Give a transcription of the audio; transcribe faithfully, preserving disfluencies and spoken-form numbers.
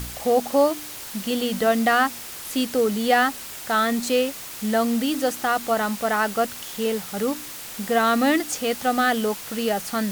खोखो, गिल्ली डन्डा, सितोलिया, काञ्चे, लङ्दी जस्ता परम्परागत खेलहरू ग्रामीण क्षेत्रमा लोकप्रिय छन्।